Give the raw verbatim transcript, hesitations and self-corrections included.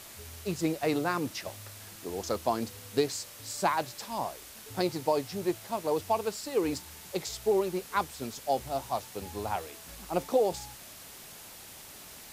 eating a lamb chop. You'll also find this sad tie, painted by Judith Cudlow as part of a series exploring the absence of her husband, Larry. And of course,